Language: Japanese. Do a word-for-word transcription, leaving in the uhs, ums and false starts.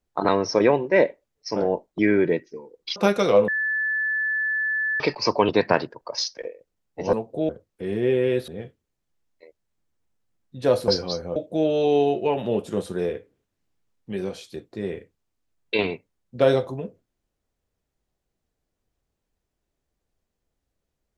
アナウンスを読んで、そはい。の優劣を大会があるの？結構そこに出たりとかして、目指あの子、ええー、そうね。じゃあ、それ、はいはい。ここはもちろんそれ目指してて、ええ、大学も？